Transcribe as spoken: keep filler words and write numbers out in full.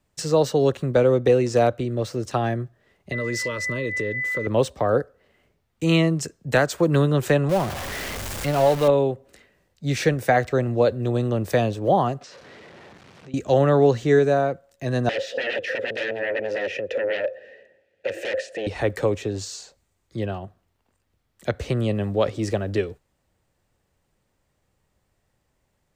This is also looking better with Bailey Zappi most of the time, and at least last night it did for the most part. And that's what New England fans want. And although you shouldn't factor in what New England fans want, the owner will hear that, and then that's going to trickle down the organization to what affects the head coach's, you know, opinion and what he's going to do.